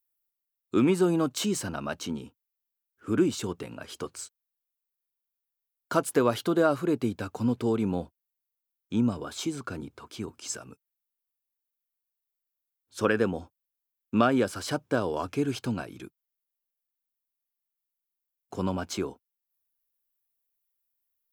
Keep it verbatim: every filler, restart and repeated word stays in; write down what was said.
海沿いの小さな町に古い商店が一つ。かつては人であふれていたこの通りも今は静かに時を刻む。それでも毎朝シャッターを開ける人がいる。この町を